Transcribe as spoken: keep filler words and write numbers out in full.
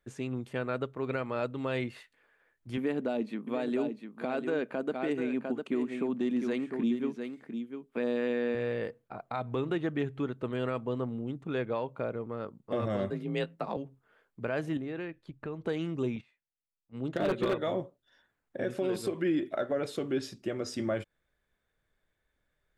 assim, não tinha nada programado, mas de verdade, De valeu verdade, cada, valeu cada cada, perrengue, cada porque o show perrengue, deles porque é o show incrível. deles é incrível. É, a, a banda de abertura também era uma banda muito legal, cara, é uma, uma banda de Aham. metal brasileira que canta em inglês. Muito Cara, que legal a banda, legal. É, muito falando legal. sobre, agora sobre esse tema assim mais